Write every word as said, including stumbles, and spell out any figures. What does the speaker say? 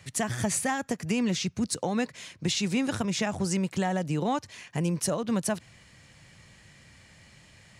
מבצע חסר תקדים לשיפוץ עומק ב-שבעים וחמישה אחוז מכלל הדירות הנמצאות במצב